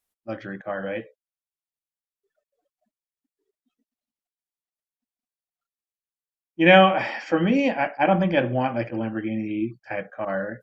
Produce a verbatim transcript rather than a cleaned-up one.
luxury car, right? You know, for me, I, I don't think I'd want like a Lamborghini type car.